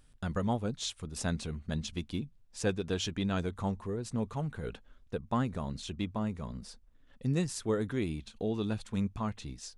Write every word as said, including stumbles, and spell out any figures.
Abramovich, for the Center Mensheviki, said that there should be neither conquerors nor conquered, that bygones should be bygones. In this were agreed all the left-wing parties.